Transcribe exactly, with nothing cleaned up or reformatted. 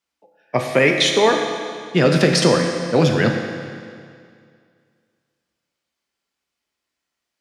A fake store? Yeah, it was a fake story. It wasn't real.